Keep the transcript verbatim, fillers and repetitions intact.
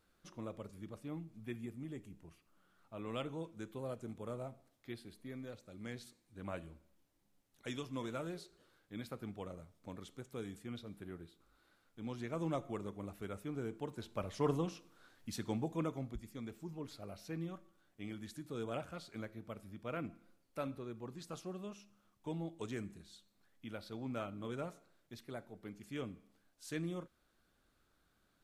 con la participación de diez mil equipos a lo largo de toda la temporada que se extiende hasta el mes de mayo. Hay dos novedades en esta temporada con respecto a ediciones anteriores. Hemos llegado a un acuerdo con la Federación de Deportes para Sordos y se convoca una competición de fútbol sala senior en el distrito de Barajas en la que participarán tanto deportistas sordos como oyentes. Y la segunda novedad es que la competición senior